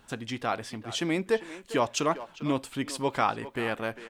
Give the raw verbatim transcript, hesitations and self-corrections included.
digitale semplicemente, chiocciola Notflix vocale per